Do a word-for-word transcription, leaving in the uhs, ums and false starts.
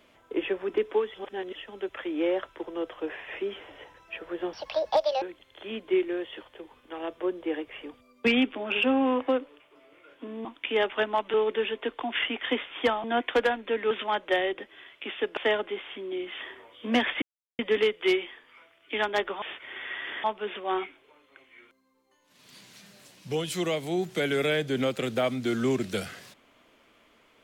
Et je vous dépose une intention de prière pour notre fils. Je vous en supplie, aidez-le. Guidez-le surtout dans la bonne direction. Oui, bonjour. Qui a vraiment besoin de je te confie, Christian, Notre-Dame de besoin d'aide, qui se sert des sinus. Merci de l'aider. Il en a grand, grand besoin. Bonjour à vous, pèlerins de Notre-Dame de Lourdes.